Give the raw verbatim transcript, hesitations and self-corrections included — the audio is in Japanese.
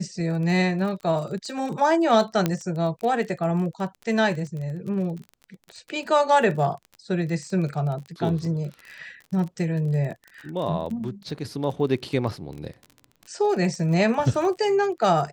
ですよね。なんか、うちも前にはあったんですが、壊れてからもう買ってないですね。もう、スピーカーがあれば、それで済むかなってそうそう。感じになってるんで。まあ、ぶっちゃけスマホで聞けますもんね。そうですね。ま、その点なんか